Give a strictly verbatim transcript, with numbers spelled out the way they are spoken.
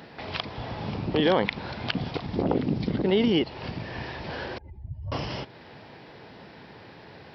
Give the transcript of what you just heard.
What are you doing? Fucking idiot.